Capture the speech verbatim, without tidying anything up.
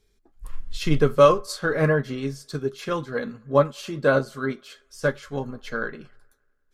She devotes her energies to the children once she does reach sexual maturity.